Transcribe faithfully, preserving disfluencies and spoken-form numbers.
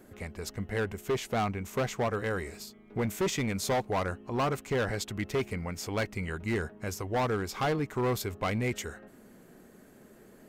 as compared to fish found in freshwater areas. When fishing in saltwater, a lot of care has to be taken when selecting your gear, as the water is highly corrosive by nature.